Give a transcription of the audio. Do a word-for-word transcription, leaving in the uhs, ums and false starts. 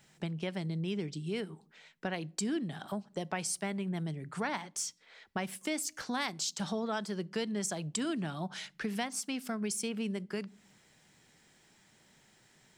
been given, and neither do you. But I do know that by spending them in regret, my fist clenched to hold on to the goodness I do know prevents me from receiving the good